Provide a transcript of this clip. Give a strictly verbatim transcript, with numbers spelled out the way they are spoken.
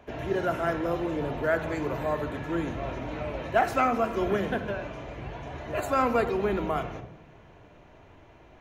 compete at a high level, you know, graduate with a Harvard degree. That sounds like a win. That sounds like a win to my